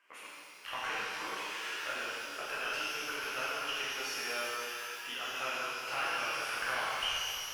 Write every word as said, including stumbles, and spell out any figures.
Okay, gut. Eine Alternative könnte darin bestehen, dass ihr die Anteile teilweise verkauft.